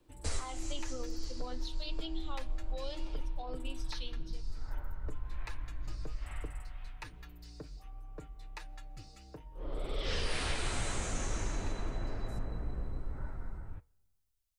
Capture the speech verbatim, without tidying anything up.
as they grow, demonstrating how the world is always changing.